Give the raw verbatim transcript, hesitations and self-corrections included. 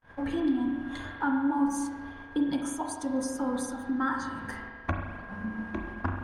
opinion, a most inexhaustible source of magic.